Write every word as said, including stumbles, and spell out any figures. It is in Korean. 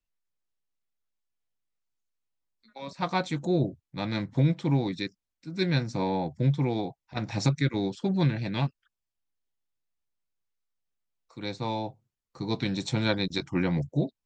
그거 사가지고 나는 봉투로 이제 뜯으면서 봉투로 한 다섯 개로 소분을 해놔. 그래서 그것도 이제 전자레인지에 돌려 먹고